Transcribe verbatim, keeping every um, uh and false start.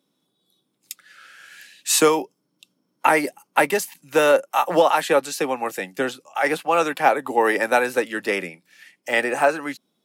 So I I guess the, uh, well, actually, I'll just say one more thing. There's, I guess, one other category, and that is that you're dating. And it hasn't reached